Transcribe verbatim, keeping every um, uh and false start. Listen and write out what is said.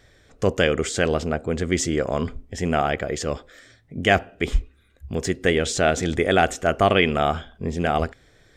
toteudu sellaisena kuin se visio on, ja siinä on aika iso gäppi. Mutta sitten jos sä silti elät sitä tarinaa, niin siinä alkaa